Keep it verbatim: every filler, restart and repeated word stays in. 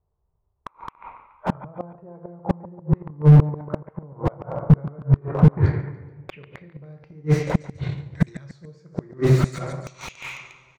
Amabaati agakomeredde ennyumba ya Katumba gabadde gakoze kyokka ebbaati ery'ekkumi lyasoose kuyulika.